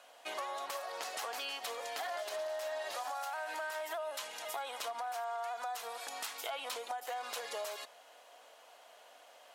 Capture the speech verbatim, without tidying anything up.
Come around my nose, yeah, you make my temperature.